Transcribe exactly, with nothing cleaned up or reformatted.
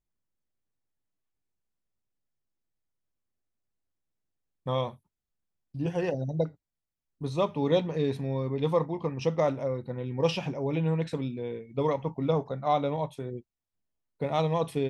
اه دي حقيقه يعني عندك. بالظبط. وريال إيه اسمه ليفربول كان مشجع ال- كان المرشح الاولاني انه يكسب ال- دوري الابطال كلها، وكان اعلى نقط في كان اعلى نقط في